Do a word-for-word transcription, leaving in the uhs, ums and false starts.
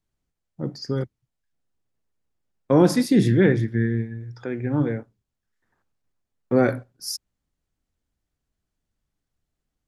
Ah, parce que- Oh, si, si, j'y vais, j'y vais très régulièrement d'ailleurs. Ouais.